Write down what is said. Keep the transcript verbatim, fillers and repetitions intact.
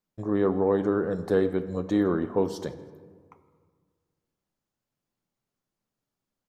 Andrea Reuter and David Modiri hosting.